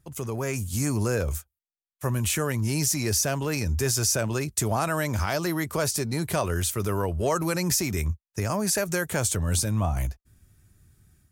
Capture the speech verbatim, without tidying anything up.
for the way you live. From ensuring easy assembly and disassembly to honoring highly requested new colors for their award-winning seating, they always have their customers in mind.